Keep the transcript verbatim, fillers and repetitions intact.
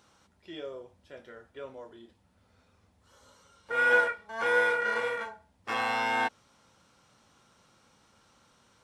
Keogh, Chanter, Gilmore, Reed.